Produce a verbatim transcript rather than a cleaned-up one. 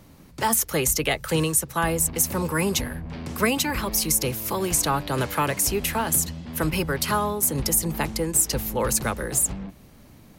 Best place to get cleaning supplies is from Grainger. Grainger helps you stay fully stocked on the products you trust, from paper towels and disinfectants to floor scrubbers.